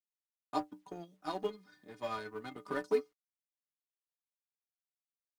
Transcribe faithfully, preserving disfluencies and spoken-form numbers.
album, if I remember correctly.